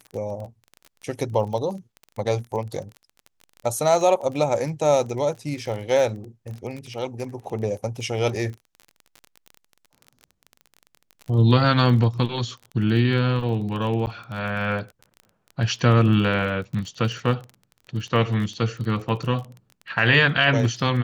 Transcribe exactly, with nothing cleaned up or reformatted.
في شركة برمجة، مجال الفرونت اند. بس انا عايز اعرف قبلها، انت دلوقتي شغال، انت بتقول انت شغال بجنب الكلية، فانت شغال ايه؟ والله أنا بخلص الكلية وبروح آه، أشتغل آه، في مستشفى. كنت بشتغل في المستشفى كده فترة. حاليا قاعد كويس. بشتغل من